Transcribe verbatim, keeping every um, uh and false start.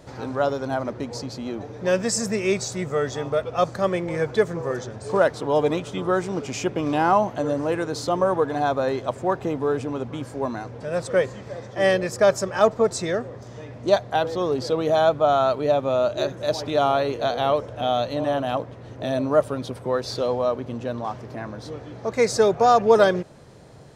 and rather than having a big C C U. Now this is the H D version, but upcoming you have different versions. Correct, so we'll have an H D version which is shipping now, and then later this summer we're going to have a, a four K version with a B four mount. And that's great. And it's got some outputs here. Yeah, absolutely. So we have uh, we have a S D I uh, out, uh, in and out, and reference of course, so uh, we can gen lock the cameras. Okay, so Bob, what I'm